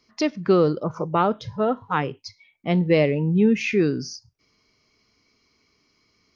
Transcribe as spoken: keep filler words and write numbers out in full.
Active girl of about her height and wearing new shoes.